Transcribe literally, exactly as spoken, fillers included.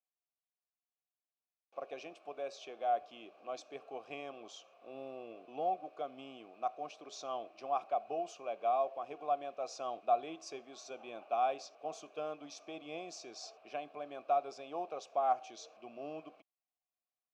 Para que a gente pudesse chegar aqui, nós percorremos um longo caminho na construção de um arcabouço legal, com a regulamentação da Lei de Serviços Ambientais, consultando experiências já implementadas em outras partes do mundo.